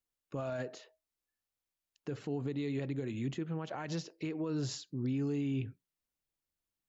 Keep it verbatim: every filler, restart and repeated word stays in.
but the full video you had to go to YouTube and watch. I just, it was really